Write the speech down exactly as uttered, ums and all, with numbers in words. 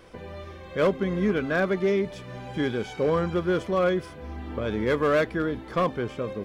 helping you to navigate through the storms of this life by the ever-accurate compass of the